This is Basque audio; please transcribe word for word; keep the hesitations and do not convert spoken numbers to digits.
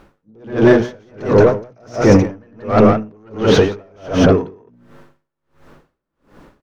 Berez, saio bat azken mementoan buruz zaio esan du.